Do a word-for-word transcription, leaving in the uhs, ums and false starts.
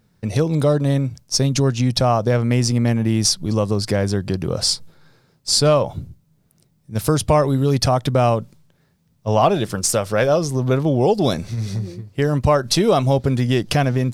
in Hilton Garden Inn, Saint George, Utah. They have amazing amenities. We love those guys. They're good to us. So in the first part, we really talked about a lot of different stuff, right? That was a little bit of a whirlwind. Here in part two, I'm hoping to get kind of in